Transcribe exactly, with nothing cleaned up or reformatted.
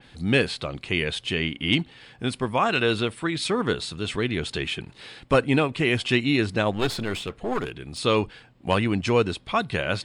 Mist on K S J E, and it's provided as a free service of this radio station. But, you know, K S J E is now listener-supported, and so while you enjoy this podcast,